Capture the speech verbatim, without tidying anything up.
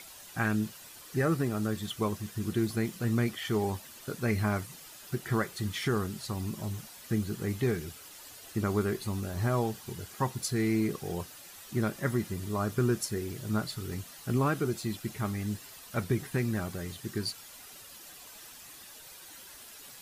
And the other thing I notice wealthy people do is they, they make sure that they have the correct insurance on, on things that they do. You know, whether it's on their health or their property or, you know, everything, liability and that sort of thing. And liability is becoming a big thing nowadays because